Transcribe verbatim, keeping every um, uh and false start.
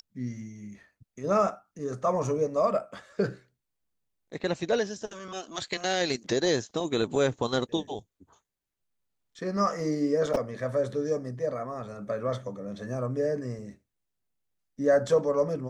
Y, y nada, y estamos subiendo ahora. Es que al final es esta misma- más que nada el interés, ¿no? Que le puedes poner tú. Sí, no, y eso, mi jefe estudió en mi tierra más, en el País Vasco, que lo enseñaron bien y, y ha hecho por lo mismo.